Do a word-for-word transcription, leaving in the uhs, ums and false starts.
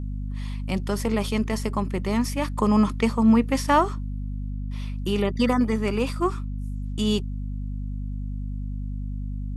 Entonces la gente hace competencias con unos tejos muy pesados y lo tiran desde lejos y